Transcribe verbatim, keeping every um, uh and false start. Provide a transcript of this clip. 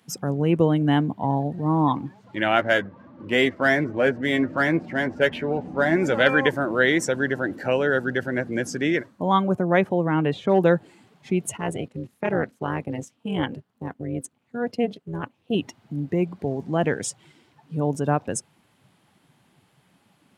are labeling them all wrong. You know, I've had gay friends, lesbian friends, transsexual friends of every different race, every different color, every different ethnicity. Along with a rifle around his shoulder, Sheets has a Confederate flag in his hand that reads, "Heritage, not hate," in big, bold letters. He holds it up as